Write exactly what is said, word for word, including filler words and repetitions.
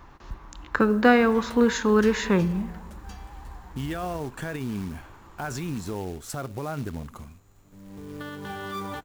Когда я услышал решение. Я Карим, азиз و سربلندمان کن.